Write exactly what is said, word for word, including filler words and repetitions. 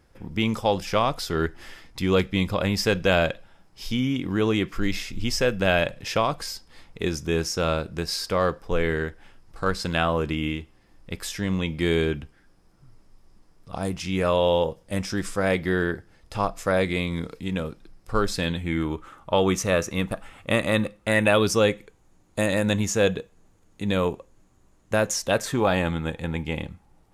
being called Shocks, or do you like being called? And he said that he really appreciate. He said that Shocks is this uh, this star player personality, extremely good I G L entry fragger, top fragging, you know, person who always has impact. And and, and I was like, and, and then he said, you know, that's that's who I am in the in the game.